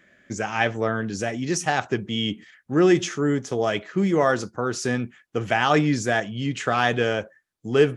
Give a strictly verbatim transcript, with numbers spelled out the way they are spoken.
that I've learned is that you just have to be really true to like who you are as a person, the values that you try to live